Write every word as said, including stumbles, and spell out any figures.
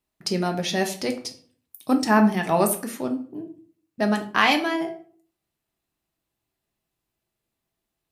Thema beschäftigt und haben herausgefunden, wenn man einmal